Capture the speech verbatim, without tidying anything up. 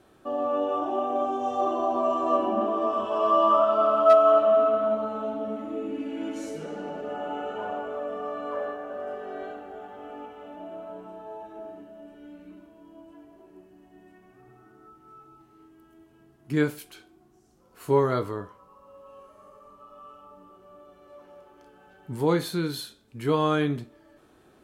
Gift forever. Voices joined